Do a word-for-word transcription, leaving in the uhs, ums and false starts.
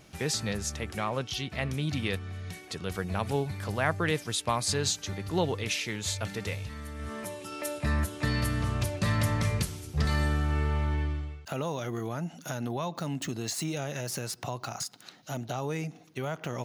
business, technology, and media deliver novel, collaborative responses to the global issues of the day. Hello, everyone, and welcome to the C I S S podcast. I'm Dawei, Director of